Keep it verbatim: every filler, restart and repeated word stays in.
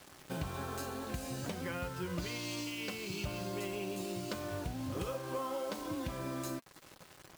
got to meet me up on